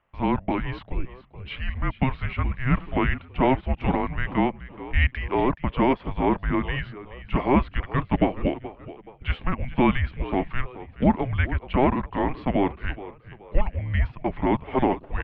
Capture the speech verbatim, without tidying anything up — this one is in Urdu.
ہزار بائیس کو جھیل میں پرسیشن ایئر فلائٹ چار سو چورانوے کا اے ٹی آر پچاس ہزار بیالیس جہاز گر کر تباہ ہوا، جس میں انتالیس مسافر اور عملے کے چار ارکان سوار تھے۔ کل انیس افراد ہلاک ہوئے۔